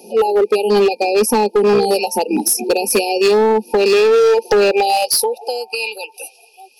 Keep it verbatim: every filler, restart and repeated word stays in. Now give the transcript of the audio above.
la golpearon en la cabeza con una de las armas. Gracias a Dios fue leve, fue más el susto que el golpe.